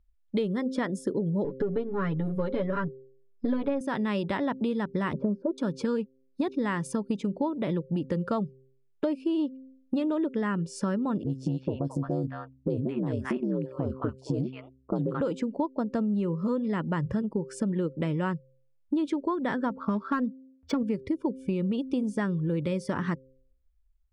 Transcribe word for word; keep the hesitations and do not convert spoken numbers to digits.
để ngăn chặn sự ủng hộ từ bên ngoài đối với Đài Loan. Lời đe dọa này đã lặp đi lặp lại trong suốt trò chơi, nhất là sau khi Trung Quốc đại lục bị tấn công. Đôi khi, những nỗ lực làm xói mòn ý chí của Washington để nước này rút lui khỏi cuộc chiến, còn đội Trung Quốc quan tâm nhiều hơn là bản thân cuộc xâm lược Đài Loan. Nhưng Trung Quốc đã gặp khó khăn trong việc thuyết phục phía Mỹ tin rằng lời đe dọa hạt